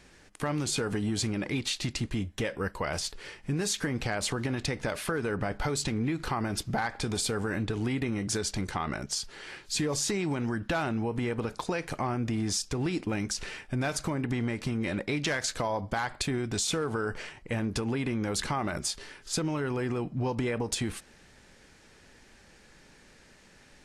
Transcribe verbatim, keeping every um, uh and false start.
from the server using an H T T P GET request. In this screencast, we're going to take that further by posting new comments back to the server and deleting existing comments. So you'll see when we're done, we'll be able to click on these delete links, and that's going to be making an AJAX call back to the server and deleting those comments. Similarly, we'll be able to